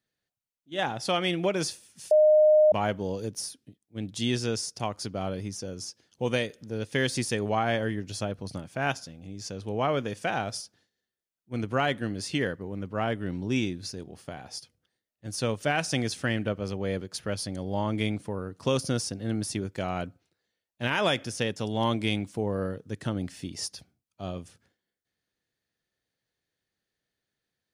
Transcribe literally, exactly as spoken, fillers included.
Yeah. So, I mean, what is f- Bible? It's when Jesus talks about it, he says, well, they the Pharisees say, why are your disciples not fasting? And he says, well, why would they fast when the bridegroom is here? But when the bridegroom leaves, they will fast. And so fasting is framed up as a way of expressing a longing for closeness and intimacy with God. And I like to say it's a longing for the coming feast of